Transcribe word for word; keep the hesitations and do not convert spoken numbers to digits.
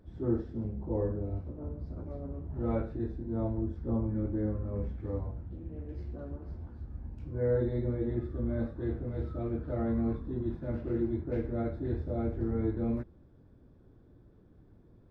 Sursum corda, gracias te damos Domino Deum nostro, verge medistum est cum et salutari nos tibi semper divique gratias agere Domino.